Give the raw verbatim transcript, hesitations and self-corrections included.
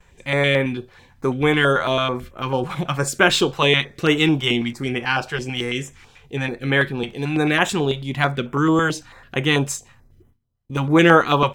and the winner of of a, of a special play play-in game between the Astros and the A's in the American League. And in the National League, you'd have the Brewers against the winner of a